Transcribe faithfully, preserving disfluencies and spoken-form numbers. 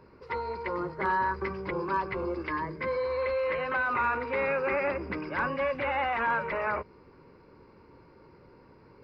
Mama, I'm here, I'm the